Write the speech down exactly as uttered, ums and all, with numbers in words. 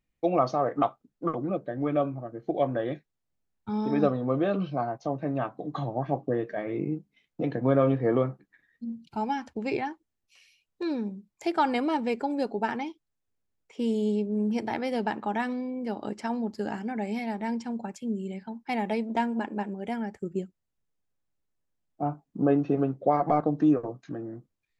cũng làm sao để đọc đúng được cái nguyên âm hoặc là cái phụ âm đấy ấy. Ờ. Thì bây giờ mình mới biết là trong thanh nhạc cũng có học về cái những cái nguyên âm như thế luôn. Ừ, có mà, thú vị đó. Ừ. Thế còn nếu mà về công việc của bạn ấy, thì hiện tại bây giờ bạn có đang kiểu ở trong một dự án nào đấy hay là đang trong quá trình gì đấy không? Hay là đây đang bạn bạn mới đang là thử việc? À, mình thì mình qua ba công ty rồi, mình